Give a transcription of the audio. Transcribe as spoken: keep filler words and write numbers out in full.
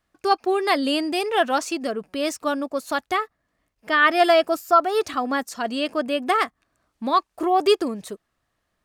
महत्त्वपूर्ण लेनदेन र रसिदहरू पेस गर्नुको सट्टा कार्यालयको सबै ठाउँमा छरिएको देख्दा म क्रोधित हुन्छु।